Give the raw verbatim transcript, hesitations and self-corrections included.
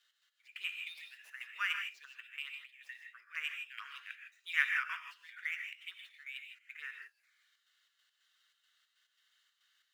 you can't use it the same way because the man uses it a different way. You know, you have to almost recreate it and recreate it because